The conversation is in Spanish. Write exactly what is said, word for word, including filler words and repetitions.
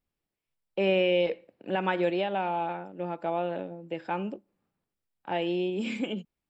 Eh, la mayoría la los acaba dejando ahí